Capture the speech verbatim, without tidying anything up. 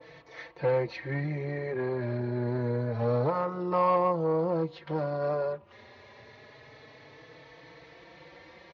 تکبیر الله اکبر.